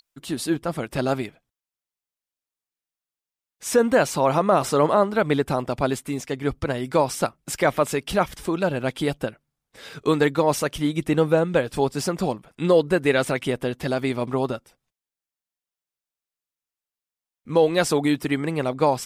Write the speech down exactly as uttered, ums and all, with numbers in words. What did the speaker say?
sjukhus utanför Tel Aviv. Sedan dess har Hamas och de andra militanta palestinska grupperna i Gaza skaffat sig kraftfullare raketer. Under Gaza-kriget i november tjugohundratolv nådde deras raketer Tel Aviv-området. Många såg utrymningen av Gaza